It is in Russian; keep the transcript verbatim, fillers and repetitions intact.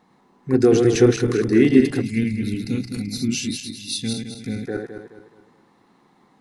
Мы должны четко предвидеть конкретный результат к концу шестьдесят пятого.